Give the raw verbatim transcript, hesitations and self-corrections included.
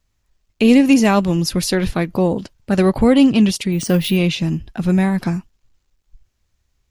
Eight of these albums were certified gold by the Recording Industry Association of America.